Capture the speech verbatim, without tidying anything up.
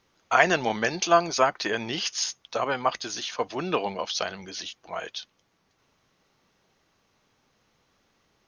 Einen Moment lang sagte er nichts, dabei machte sich Verwunderung auf seinem Gesicht breit.